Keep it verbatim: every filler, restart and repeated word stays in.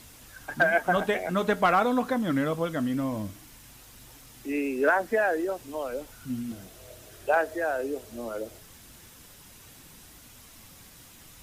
¿No te, no te pararon los camioneros por el camino? Y gracias a Dios no, ¿verdad? Mm. Gracias a Dios no, ¿verdad?